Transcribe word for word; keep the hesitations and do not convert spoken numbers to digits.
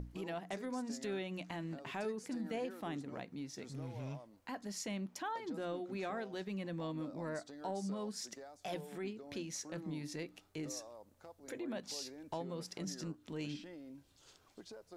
you know, everyone's doing, and how can they find the right music? Mm-hmm. At the same time, though, we are living in a moment where almost every piece of music is pretty much almost instantly